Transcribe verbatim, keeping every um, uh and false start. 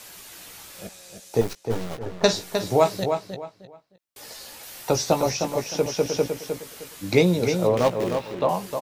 tych, tych, też własnych tożsamości, geniusz Europy to,